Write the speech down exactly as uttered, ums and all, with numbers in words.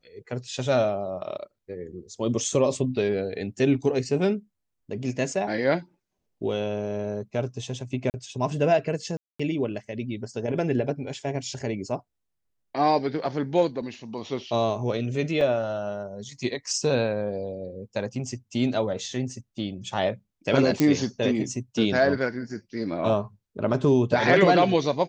كارت الشاشه آه، اسمه ايه البروسيسور اقصد، آه، انتل كور اي سبعة، ده الجيل التاسع. ايوه. وكارت الشاشه فيه كارت الشاشه ما اعرفش ده بقى كارت شاشه داخلي ولا خارجي، بس غالبا اللابات ما بيبقاش فيها كارت شاشه خارجي صح؟ اه بتبقى في البورده مش في البروسيسور. اه هو انفيديا جي تي اكس تلاتين ستين او عشرين ستين مش عارف، تقريبا تلاتين الفين تلاتين ستين ستين. بتهيألي اه تلاتين ستين اه. اه رماته ده رماته حلو، بقى ده ال- مواصفات